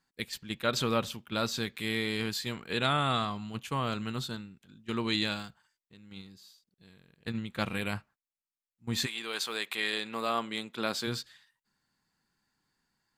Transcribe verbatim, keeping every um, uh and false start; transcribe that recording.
explicarse o dar su clase, que siem- era mucho, al menos en, yo lo veía en mis, eh, en mi carrera, muy seguido eso de que no daban bien clases.